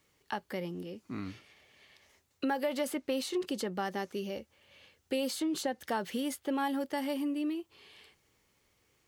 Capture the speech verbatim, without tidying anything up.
آپ کریں گے. مگر جیسے پیشنٹ کی جب بات آتی ہے، پیشنٹ شبد کا بھی استعمال ہوتا ہے ہندی میں.